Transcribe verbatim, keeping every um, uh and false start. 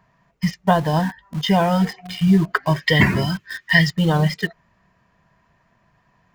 His brother, Gerald Duke of Denver, has been arrested.